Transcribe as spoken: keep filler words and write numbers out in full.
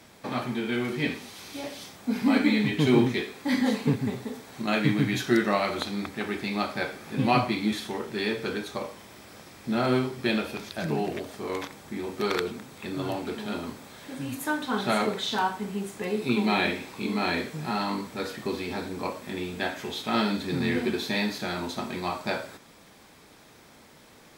Nothing to do with him. Yep. Maybe in your toolkit. Maybe with your screwdrivers and everything like that. It yeah. might be used for it there, but it's got no benefit at all for, for your bird in the longer term. Does he sometimes so look sharp in his beak? He may, he may. Um, that's because he hasn't got any natural stones in there, yeah. a bit of sandstone or something like that.